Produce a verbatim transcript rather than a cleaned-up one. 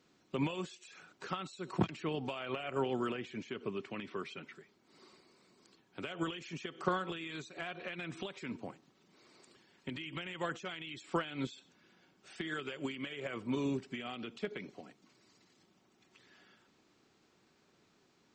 the most consequential bilateral relationship of the twenty-first century. And that relationship currently is at an inflection point. Indeed, many of our Chinese friends fear that we may have moved beyond a tipping point.